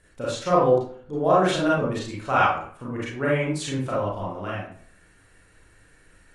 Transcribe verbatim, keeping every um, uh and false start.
Thus troubled, the water sent up a misty cloud, from which rain soon fell upon the land.